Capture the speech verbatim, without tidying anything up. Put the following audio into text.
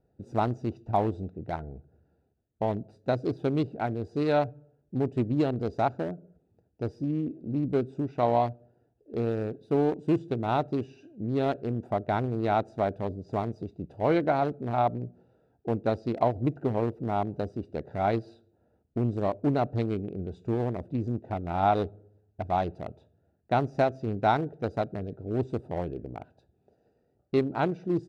zwanzigtausend gegangen. Und das ist für mich eine sehr motivierende Sache, dass Sie, liebe Zuschauer, so systematisch mir im vergangenen Jahr zweitausendzwanzig die Treue gehalten haben und dass Sie auch mitgeholfen haben, dass sich der Kreis unserer unabhängigen Investoren auf diesem Kanal erweitert. Ganz herzlichen Dank, das hat mir eine große Freude gemacht. Im Anschluss